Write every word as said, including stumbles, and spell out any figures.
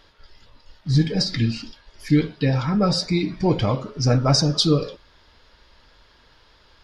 Südöstlich führt der Hamerský potok sein Wasser zur